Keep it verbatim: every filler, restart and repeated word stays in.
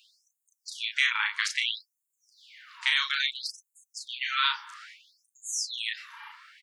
Tierra de Castellón. Creo que la ilustración se llama cien.